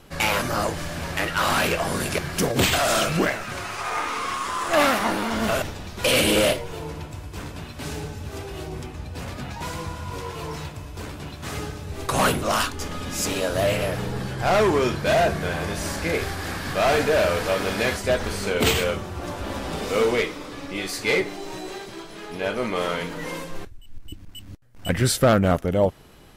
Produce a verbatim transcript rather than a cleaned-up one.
ammo, and I only get... Don't uh, swear! Uh, idiot! Coin blocked. See you later. How will Batman escape? Find out on the next episode of... Oh wait, he escaped? Never mind. I just found out that Elf...